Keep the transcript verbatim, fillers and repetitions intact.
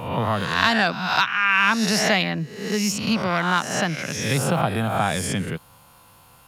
I know. I'm just saying, these people are not centrists. They self-identify as centrists.